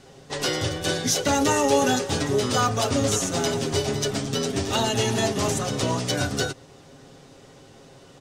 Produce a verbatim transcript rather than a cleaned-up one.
Está na hora de voltar a balançar. A arena é nossa toca.